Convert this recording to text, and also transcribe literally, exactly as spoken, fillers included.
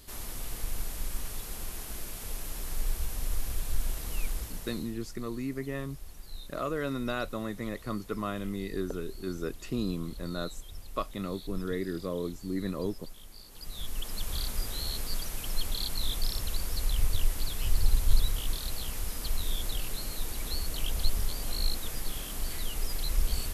Then you're just gonna leave again. Yeah, other than that, the only thing that comes to mind to me is a is a team, and that's fucking Oakland Raiders always leaving Oakland.